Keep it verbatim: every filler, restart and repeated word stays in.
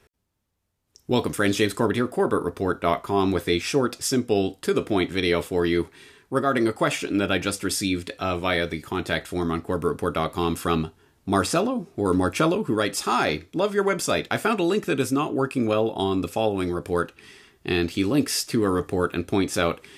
Welcome friends, James Corbett here, Corbett Report dot com, with a short, simple, to-the-point video for you regarding a question that I just received uh, via the contact form on Corbett Report dot com from Marcelo, or Marcello, who writes, "Hi, love your website. I found a link that is not working well on the following report," and he links to a report and points out